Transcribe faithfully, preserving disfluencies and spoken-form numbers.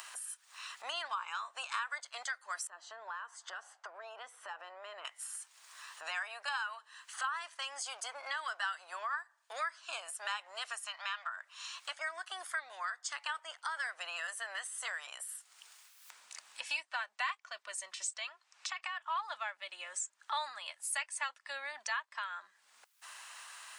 Meanwhile, the average intercourse session lasts just three to seven minutes. There you go. Five things you didn't know about your or his magnificent member. If you're looking for more, check out the other videos in this series. If you thought that clip was interesting, check out all of our videos only at sex health guru dot com.